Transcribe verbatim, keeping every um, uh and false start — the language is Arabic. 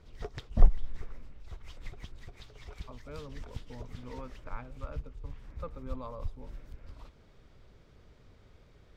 حرفيا انا موت اسوان، اللي هو تعال بقى انت بتفكر طب يلا على اسوان.